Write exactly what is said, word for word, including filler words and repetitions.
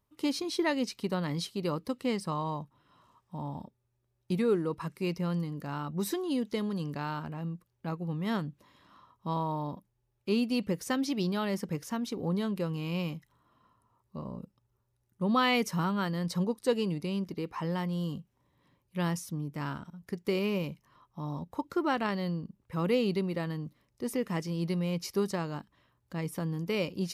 그렇게 신실하게 지키던 안식일이 어떻게 해서 어, 일요일로 바뀌게 되었는가, 무슨 이유 때문인가 라고 보면 어, 에이디 백삼십이 년에서 백삼십오 년경에 어, 로마에 저항하는 전국적인 유대인들의 반란이 일어났습니다. 그때 어, 코크바라는 별의 이름이라는 뜻을 가진 이름의 지도자가 있었는데 이